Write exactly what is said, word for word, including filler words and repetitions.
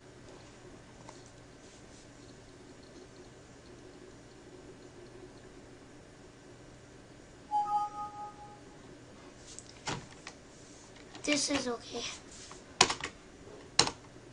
This is okay.